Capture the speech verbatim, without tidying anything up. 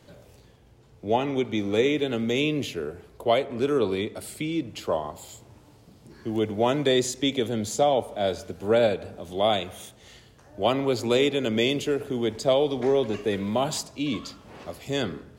One would be laid in a manger, quite literally a feed trough, who would one day speak of himself as the bread of life. One was laid in a manger who would tell the world that they must eat of him